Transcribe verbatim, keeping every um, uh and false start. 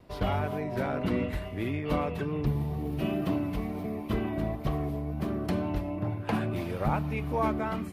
Žádný, žádný výladu. I ratico a